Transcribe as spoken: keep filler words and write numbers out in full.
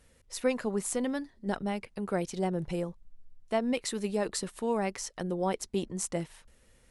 Sprinkle with cinnamon, nutmeg and grated lemon peel. Then mix with the yolks of four eggs and the whites beaten stiff.